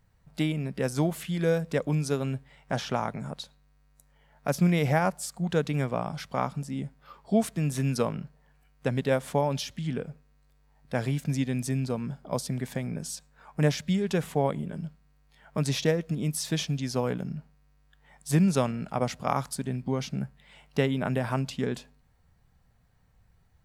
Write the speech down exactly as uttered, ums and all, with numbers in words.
den, der so viele der unseren erschlagen hat. Als nun ihr Herz guter Dinge war, sprachen sie, ruft den Simson, damit er vor uns spiele. Da riefen sie den Simson aus dem Gefängnis, und er spielte vor ihnen, und sie stellten ihn zwischen die Säulen. Simson aber sprach zu den Burschen, der ihn an der Hand hielt,